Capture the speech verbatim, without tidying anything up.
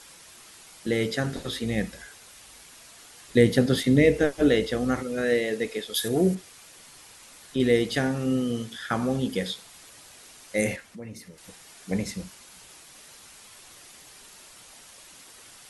le echan tocineta, le echan tocineta, le echan una rueda de, de queso cebú y le echan jamón y queso. Es buenísimo, buenísimo.